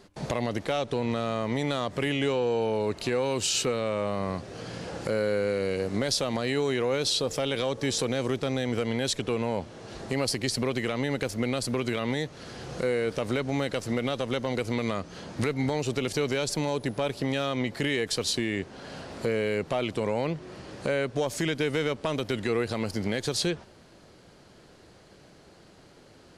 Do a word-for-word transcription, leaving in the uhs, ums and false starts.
Πραγματικά τον μήνα Απρίλιο και ως ε, μέσα Μαΐου οι ροές θα έλεγα ότι στον Εύρο ήταν μηδαμινές και το εννοώ. Είμαστε εκεί στην πρώτη γραμμή, με καθημερινά στην πρώτη γραμμή, ε, τα βλέπουμε καθημερινά, τα βλέπαμε καθημερινά. Βλέπουμε όμως το τελευταίο διάστημα ότι υπάρχει μια μικρή έξαρση ε, πάλι των ροών, ε, που αφήνεται βέβαια πάντα τέτοιο καιρό είχαμε αυτή την έξαρση.